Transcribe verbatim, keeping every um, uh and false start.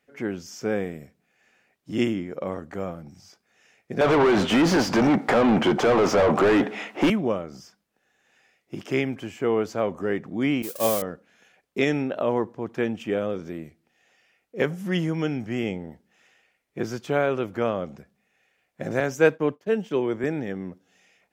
Scriptures say, ye are gods. In other words, Jesus didn't come to tell us how great he was. He came to show us how great we are in our potentiality. Every human being is a child of God and has that potential within him